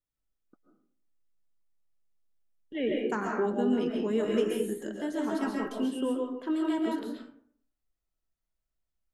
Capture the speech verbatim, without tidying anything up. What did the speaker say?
对，法国跟美国也有类似的，但是好像我听说他们应该不是